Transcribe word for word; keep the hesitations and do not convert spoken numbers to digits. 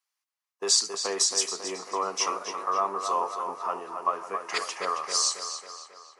This is the basis for the influential A Karamazov Companion by Victor Terras.